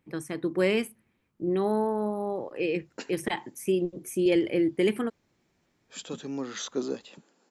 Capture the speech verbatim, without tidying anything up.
O sea, tú puedes no, eh, o sea, si, si el, el teléfono Что ты можешь сказать?